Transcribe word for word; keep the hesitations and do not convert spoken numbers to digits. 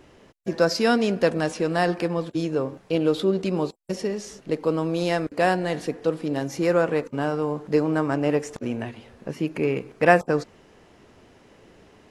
La situación internacional que hemos vivido en los últimos meses, la economía americana, el sector financiero ha reaccionado de una manera extraordinaria. Así que gracias a usted.